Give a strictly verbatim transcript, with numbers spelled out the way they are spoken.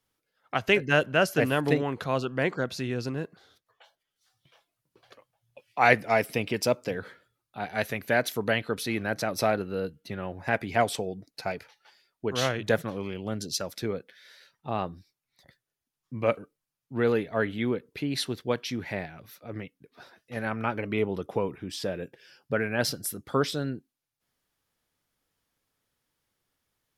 I think that that's the I number think, one cause of bankruptcy, isn't it? I I think it's up there. I, I think that's for bankruptcy, and that's outside of the, you know, happy household type, which right. definitely lends itself to it. Um, but really, are you at peace with what you have? I mean, and I'm not going to be able to quote who said it, but in essence, the person